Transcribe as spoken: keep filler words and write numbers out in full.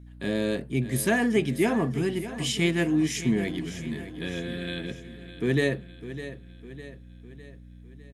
Ee, ya güzel de gidiyor ama böyle bir şeyler uyuşmuyor gibi hani. Ee, böyle